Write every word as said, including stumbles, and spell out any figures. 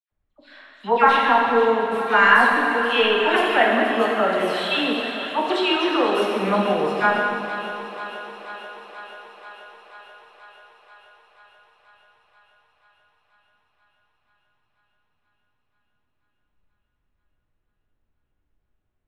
Vou baixar pro pro clássico, porque como a história é muito gostosa de assistir, vou curtir o jogo, assim, numa boa, sabe.